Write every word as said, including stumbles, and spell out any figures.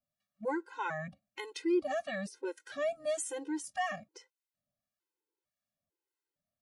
Work hard and treat others with kindness and respect.